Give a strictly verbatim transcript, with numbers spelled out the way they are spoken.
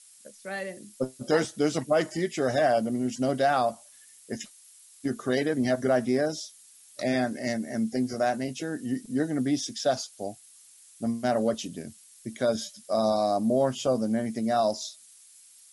That's right. And but there's there's a bright future ahead. I mean, there's no doubt. If you're creative and you have good ideas and and and things of that nature, you, you're going to be successful no matter what you do. Because uh, more so than anything else,